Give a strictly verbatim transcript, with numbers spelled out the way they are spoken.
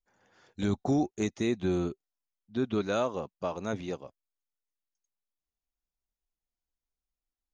Le coût était de de dollars par navire.